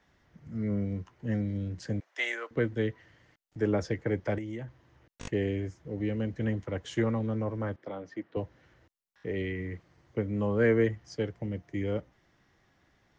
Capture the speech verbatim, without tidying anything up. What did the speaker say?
en sentido pues de, de la Secretaría, que es obviamente una infracción a una norma de tránsito, eh, pues no debe ser cometida